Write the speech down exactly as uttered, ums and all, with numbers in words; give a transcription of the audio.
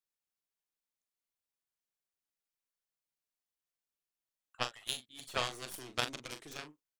Kanka iyi, iyi ki ağzına sözü. Ben de bırakacağım.